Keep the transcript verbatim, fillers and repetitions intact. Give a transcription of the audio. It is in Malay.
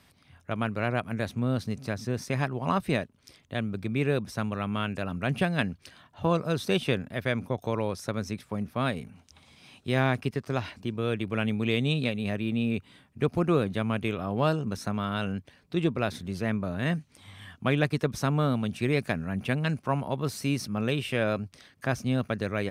Rahman berharap anda semua sentiasa sihat walafiat dan bergembira bersama Rahman dalam rancangan Whole Earth Station F M Kokoro tujuh puluh enam perpuluhan lima. Ya, kita telah tiba di bulan yang mulia ini, yakni hari ini dua puluh dua Jamadil Awal bersamaan tujuh belas Disember. Eh. Marilah kita bersama menceriakan rancangan From Overseas Malaysia khasnya pada Raya